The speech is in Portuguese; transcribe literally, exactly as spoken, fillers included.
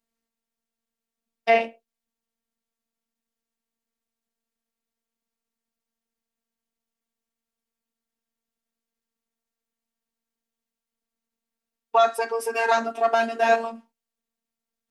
É. Pode ser considerado o trabalho dela.